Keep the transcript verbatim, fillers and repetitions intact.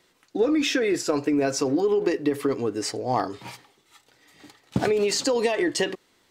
let me show you something that's a little bit different with this alarm. I mean, you still got your typical